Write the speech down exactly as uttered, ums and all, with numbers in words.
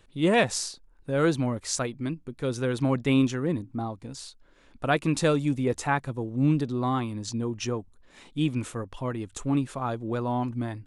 Yes, there is more excitement because there is more danger in it, Malchus. But I can tell you the attack of a wounded lion is no joke, even for a party of twenty-five well-armed men.